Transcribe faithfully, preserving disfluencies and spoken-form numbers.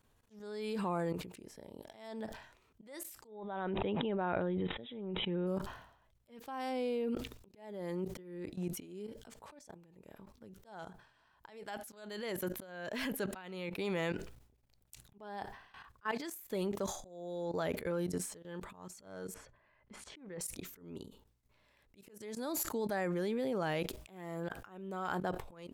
really hard and confusing. And this school that I'm thinking about early decisioning to, if I get in through E D, of course I'm gonna go. Like, duh. I mean, that's what it is. It's a it's a binding agreement. But I just think the whole like early decision process is too risky for me, because there's no school that I really really like, and I'm not at that point